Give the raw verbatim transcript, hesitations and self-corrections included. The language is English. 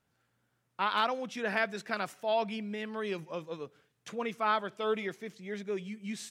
I, I don't want you to have this kind of foggy memory of, of, of twenty-five or thirty or fifty years ago. You, you